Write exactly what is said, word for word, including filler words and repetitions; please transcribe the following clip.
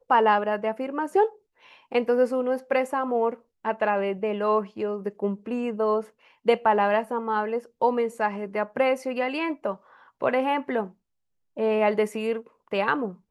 palabras de afirmación. Entonces uno expresa amor a través de elogios, de cumplidos, de palabras amables o mensajes de aprecio y aliento. Por ejemplo, eh, al decir te amo,